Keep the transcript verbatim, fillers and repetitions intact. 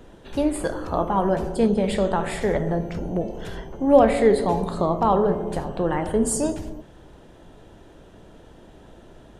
因此核爆论渐渐受到世人的瞩目。若是从核爆论角度来分析，